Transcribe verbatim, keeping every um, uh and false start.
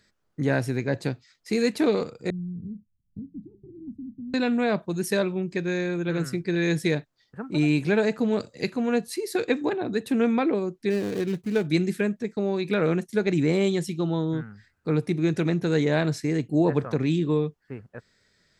Ya, si te cacho. Sí, de hecho, eh, de las nuevas, pues de ese álbum que te, de la Mm. canción que te decía. ¿Son buenas? Y claro, es como, es como una, sí, so- es buena, de hecho no es malo, tiene, el estilo es bien diferente, como, y claro, es un estilo caribeño, así como Mm. con los típicos instrumentos de allá, no sé, de Cuba, Puerto Eso, Rico. sí, eso.